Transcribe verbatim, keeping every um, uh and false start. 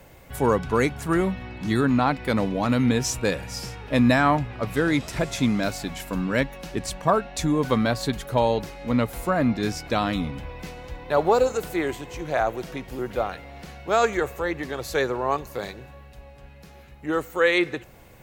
For a breakthrough, you're not going to want to miss this. And now, a very touching message from Rick. It's part two of a message called When a Friend is Dying. Now, what are the fears that you have with people who are dying? Well, you're afraid you're going to say the wrong thing. You're afraid that